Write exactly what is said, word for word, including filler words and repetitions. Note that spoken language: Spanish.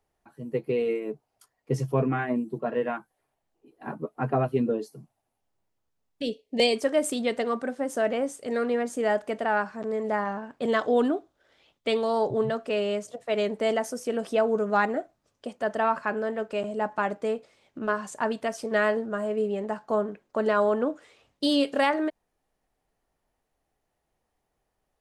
la gente que, que se forma en tu carrera acaba haciendo esto. Sí, de hecho que sí, yo tengo profesores en la universidad que trabajan en la, en la ONU. Tengo uno que es referente de la sociología urbana, que está trabajando en lo que es la parte más habitacional, más de viviendas con, con la ONU. Y realmente